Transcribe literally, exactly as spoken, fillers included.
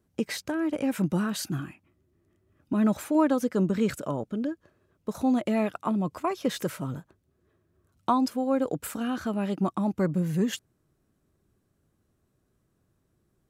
Ik staarde er verbaasd naar. Maar nog voordat ik een bericht opende, begonnen er allemaal kwartjes te vallen. Antwoorden op vragen waar ik me amper bewust